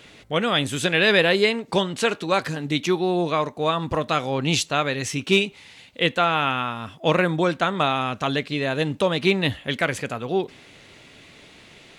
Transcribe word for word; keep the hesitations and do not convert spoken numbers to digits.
Bueno, hain zuzen ere, beraien kontzertuak ditugu gaurkoan protagonista bereziki, eta horren bueltan ba, taldekidea den Tomekin elkarrizketa dugu.